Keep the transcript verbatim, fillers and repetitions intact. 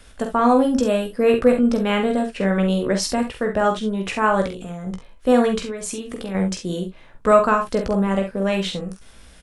The following day, Great Britain demanded of Germany respect for Belgian neutrality and, failing to receive the guarantee, broke off diplomatic relations.